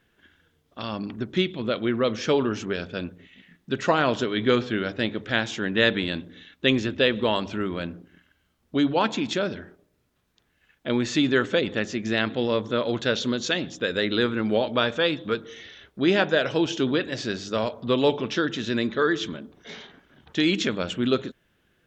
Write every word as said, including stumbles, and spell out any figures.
um, the people that we rub shoulders with and the trials that we go through. I think of Pastor and Debbie and things that they've gone through. And we watch each other and we see their faith. That's the example of the Old Testament saints, that they lived and walked by faith. But we have that host of witnesses. The, the local church is an encouragement to each of us. We look at